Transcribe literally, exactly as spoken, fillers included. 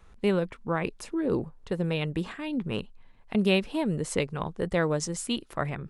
They looked right through to the man behind me and gave him the signal that there was a seat for him.